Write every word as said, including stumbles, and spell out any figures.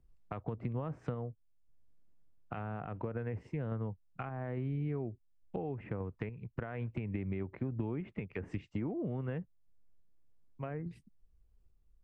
a continuação a, agora nesse ano. Aí eu, poxa, eu tenho, pra entender meio que o dois tem que assistir o um, né? Mas